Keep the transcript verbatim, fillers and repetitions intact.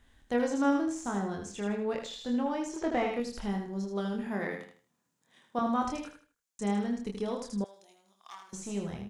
There was a moment's silence, during which the noise of the banker's pen was alone heard, while Monte Cristo examined the gilt moulding on the ceiling.